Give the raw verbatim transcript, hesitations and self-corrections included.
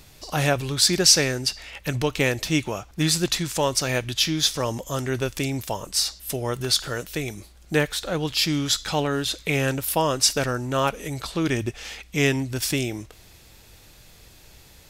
I have Lucida Sans and Book Antigua. These are the two fonts I have to choose from under the theme fonts for this current theme. Next, I will choose colors and fonts that are not included in the theme.